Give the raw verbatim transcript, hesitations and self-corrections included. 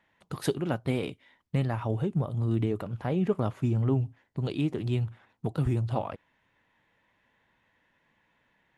thực sự rất là tệ, nên là hầu hết mọi người đều cảm thấy rất là phiền luôn. Tôi nghĩ tự nhiên một cái huyền thoại